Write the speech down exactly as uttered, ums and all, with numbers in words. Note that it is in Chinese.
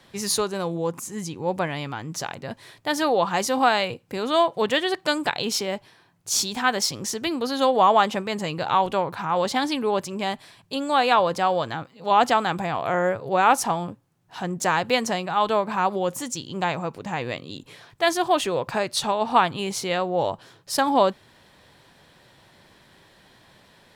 其实说真的，我自己我本人也蛮宅的，但是我还是会，比如说，我觉得就是更改一些其他的形式，并不是说我要完全变成一个 outdoor 咖。我相信，如果今天因为要我交我男，我要交男朋友，而我要从很宅变成一个 outdoor 咖，我自己应该也会不太愿意。但是或许我可以抽换一些我生活。